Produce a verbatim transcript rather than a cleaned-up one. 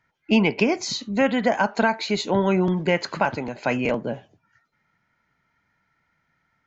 Yn 'e gids wurde de attraksjes oanjûn dêr't koartingen foar jilde.